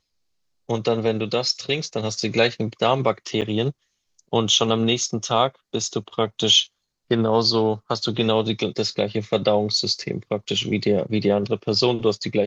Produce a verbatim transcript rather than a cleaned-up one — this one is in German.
Und dann, wenn du das trinkst, dann hast du die gleichen Darmbakterien und schon am nächsten Tag bist du praktisch genauso, hast du genau die, das gleiche Verdauungssystem praktisch wie der, wie die andere Person. Du hast die gleichen